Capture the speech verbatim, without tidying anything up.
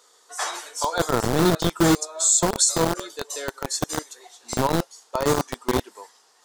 However, many degrade so slowly that they are considered non-biodegradable.